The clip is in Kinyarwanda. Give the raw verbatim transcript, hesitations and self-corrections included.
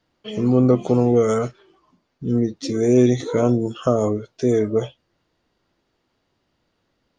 imbunda ku ndwara y’ imitiweri kandi ntawe uterwa.